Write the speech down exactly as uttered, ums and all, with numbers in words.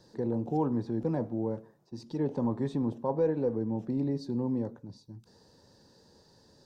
kel on kuulmis- või kõnepuue, siis kirjuta oma küsimus paberile või mobiili sõnumiaknasse.